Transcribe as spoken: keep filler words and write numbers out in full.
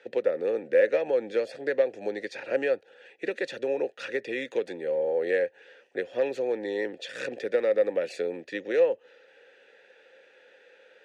보다는 내가 먼저 상대방 부모님께 잘하면 이렇게 자동으로 가게 돼 있거든요. 예, 우리 황성호님 참 대단하다는 말씀 드리고요.